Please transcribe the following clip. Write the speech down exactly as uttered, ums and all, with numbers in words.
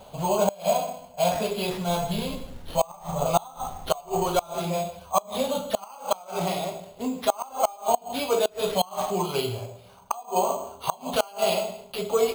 जो है ऐसे केस में भी श्वास भरना चालू हो जाती है। अब ये जो चार कारण हैं, इन चार कारणों की वजह से श्वास फूल रही है। अब हम चाहें कि कोई